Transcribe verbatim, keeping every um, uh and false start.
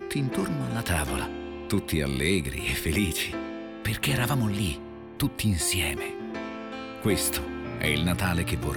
tutti intorno alla tavola, tutti allegri e felici, perché eravamo lì, tutti insieme. Questo è il Natale che vorrei.